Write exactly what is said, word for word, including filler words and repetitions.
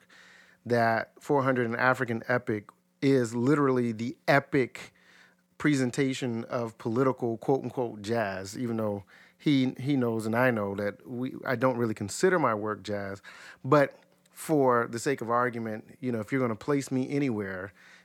that four hundred, an African epic, is literally the epic presentation of political quote unquote jazz, even though he he knows and I know that we I don't really consider my work jazz. But for the sake of argument, you know, if you're going to place me anywhere